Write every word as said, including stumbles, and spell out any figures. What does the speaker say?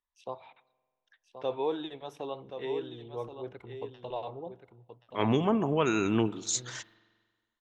صح. طب صح. قول لي مثلا طب ايه قول لي مثلا وجبتك ايه المفضلة عموما؟ وجبتك المفضلة عموما؟ عموما هو النودلز. مم.